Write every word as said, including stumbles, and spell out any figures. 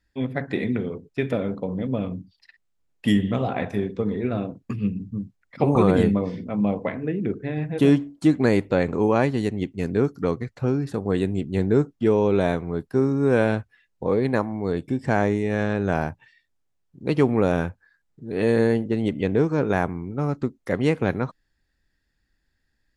mới phát triển được, chứ tờ, còn nếu mà kìm nó lại thì tôi nghĩ là Đúng không có cái gì rồi, mà mà quản lý được hết hết á. chứ trước này toàn ưu ái cho doanh nghiệp nhà nước đồ các thứ, xong rồi doanh nghiệp nhà nước vô làm rồi cứ ờ, mỗi năm rồi cứ khai ờ, là nói chung là ờ, doanh nghiệp nhà nước á, làm nó tôi cảm giác là nó